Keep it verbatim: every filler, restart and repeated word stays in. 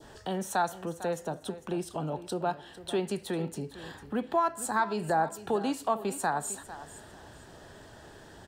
End S A R S protest that took place on October twenty twenty. Reports have it that police officers